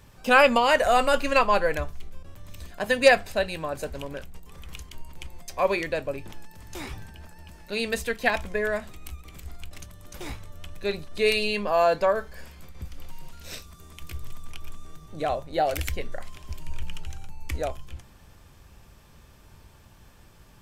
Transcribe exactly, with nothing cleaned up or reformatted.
Can I mod? Uh, I'm not giving out mod right now. I think we have plenty of mods at the moment. Oh wait, you're dead, buddy. Go get Mister Capybara. Good game, uh, Dark. Yo, yo, this kid, bro. Yo.